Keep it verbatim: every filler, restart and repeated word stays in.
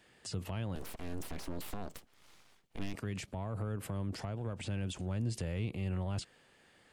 of violence and sexual assault. An Anchorage bar heard from tribal representatives Wednesday in an Alaska